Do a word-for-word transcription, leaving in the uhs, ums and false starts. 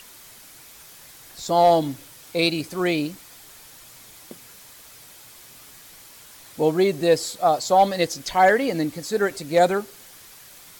Psalm eighty-three. We'll read this uh, psalm in its entirety and then consider it together.